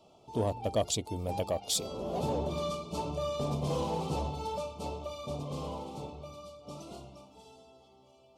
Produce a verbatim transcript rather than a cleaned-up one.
kaksituhattakaksikymmentäkaksi.